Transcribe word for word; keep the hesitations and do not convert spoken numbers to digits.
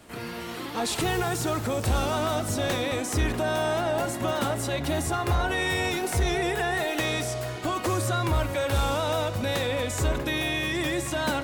Aşkın այսօր քո թաց է, սիրտս բաց է, քեզ համար իմ սիրելիս, հոգուս համար կրակն է, սրտիս